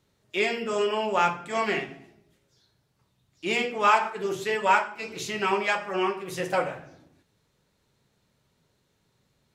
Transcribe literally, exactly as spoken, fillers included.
इन दोनों वाक्यों में एक वाक्य दूसरे वाक्य के किसी नाउन या प्रोनाउन की विशेषता उठाए।